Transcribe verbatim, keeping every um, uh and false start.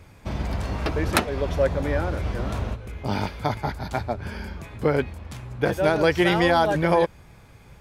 Basically looks like a Miata, you know? But that's not like any Miata, like no.